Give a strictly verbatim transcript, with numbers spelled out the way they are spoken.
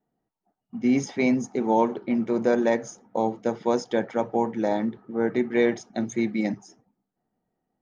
These fins evolved into the legs of the first tetrapod land vertebrates, amphibians.